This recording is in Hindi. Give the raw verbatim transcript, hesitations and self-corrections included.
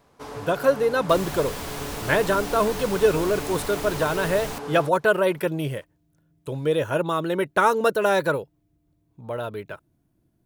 दखल देना बंद करो। मैं जानता हूँ कि मुझे रोलर कोस्टर पर जाना है या वॉटर राइड करनी है। तुम मेरे हर मामले में टांग मत अड़ाया करो। बड़ा बेटा